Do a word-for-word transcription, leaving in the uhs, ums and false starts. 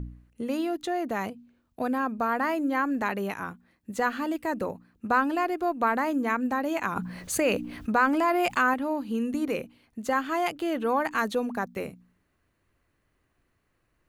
ᱞᱟᱹᱭ ᱚᱪᱚᱭᱮᱫᱟᱭ ᱚᱱᱟ ᱵᱟᱰᱟᱭ ᱧᱟᱢ ᱫᱟᱲᱮᱭᱟᱜᱼᱟ ᱡᱟᱦᱟᱸ ᱞᱮᱠᱟ ᱫᱚ ᱵᱟᱝᱞᱟ ᱨᱮᱵᱚ ᱵᱟᱰᱟᱭ ᱧᱟᱢ ᱫᱟᱲᱮᱭᱟᱜᱼᱟ ᱥᱮ ᱵᱟᱝᱞᱟ ᱨᱮ ᱟᱨᱦᱚᱸ ᱦᱤᱱᱫᱤ ᱨᱮ ᱡᱟᱦᱟᱸᱭᱟᱜ ᱜᱮ ᱨᱚᱲ ᱟᱸᱡᱚᱢ ᱠᱟᱛᱮ